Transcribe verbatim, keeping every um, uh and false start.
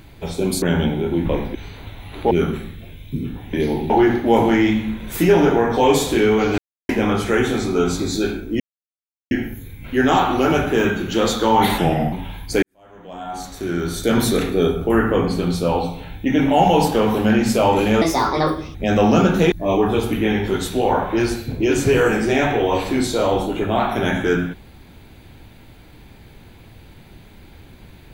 Them screaming that we'd like to be able to. What we, what we feel that we're close to, and the demonstrations of this, is that you, you're not limited to just going from, say, fibroblasts to stem cell, the pluripotent stem cells. You can almost go from any cell to any other cell. And the limitation uh, we're just beginning to explore is: is there an example of two cells which are not connected?